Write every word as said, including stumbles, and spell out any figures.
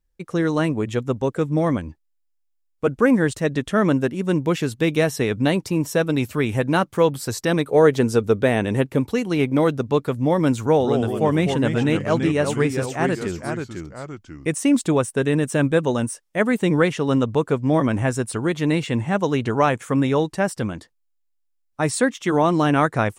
clear language of the Book of Mormon. But Bringhurst had determined that even Bush's big essay of nineteen seventy-three had not probed systemic origins of the ban and had completely ignored the Book of Mormon's role, role in the in formation, the formation of innate L D S racist attitudes. attitudes. It seems to us that in its ambivalence, everything racial in the Book of Mormon has its origination heavily derived from the Old Testament. I searched your online archive